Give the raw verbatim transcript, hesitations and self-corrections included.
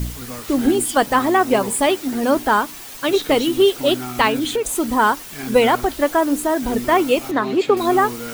तुम्ही स्वतःला व्यावसायिक म्हणवता आणि तरीही एक टाइमशीट सुद्धा वेळापत्रकानुसार भरता येत नाही तुम्हाला.